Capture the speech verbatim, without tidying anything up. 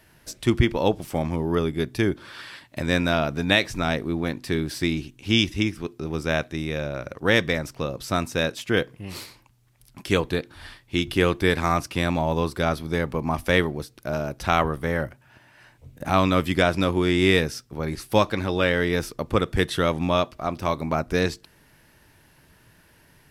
Two people opened for him who were really good too. And then uh, the next night we went to see Heath. Heath was at the uh, Red Bands Club, Sunset Strip. Mm. Killed it. He killed it. Hans Kim, all those guys were there. But my favorite was uh, Ty Rivera. I don't know if you guys know who he is, but he's fucking hilarious. I put a picture of him up. I'm talking about this.